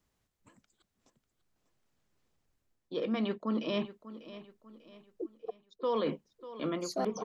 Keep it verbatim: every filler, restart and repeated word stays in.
يا اما أن يكون ايه solid، يا اما أن يكون solid